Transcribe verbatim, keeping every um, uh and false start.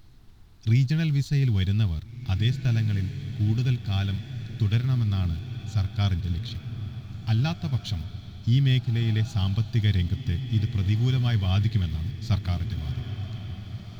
Regional വിസയിൽ വരുന്നവർ അതേ സ്ഥലങ്ങളിൽ കൂടുതൽ കാലം തുടരണമെന്നാണ് സർക്കാരിൻ്റെ ലക്ഷ്യം. അല്ലാത്ത പക്ഷം ഈ മേഖലയിലെ സാമ്പത്തിക രംഗത്തെ ഇത് പ്രതികൂലമായി ബാധിക്കുമെന്നാണ് സർക്കാരിൻ്റെ വാദം.